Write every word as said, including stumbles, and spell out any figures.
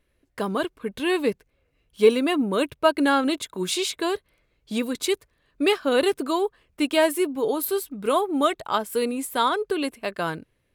کمر پھٕٹرٲوتھ ییٚلہ مےٚ مٔٹ پکناونٕچ کوٗشش کٔر یہ وٕچھتھ مےٚ حٲرت گوٚو تکیاز بہٕ اوسس برٛونٛہہ مٔٹ آسٲنی سان تُلتھ ہٮ۪کان۔